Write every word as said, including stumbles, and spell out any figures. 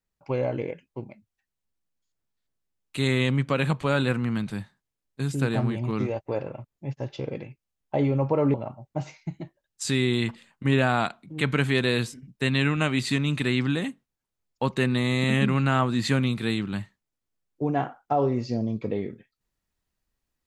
pueda leer tu mente. Que mi pareja pueda leer mi mente. Eso Sí, estaría muy también estoy de cool. acuerdo. Está chévere. Hay uno por obligamos. Así. Sí, mira, ¿qué prefieres? ¿Tener una visión increíble o tener una audición increíble? Una audición increíble.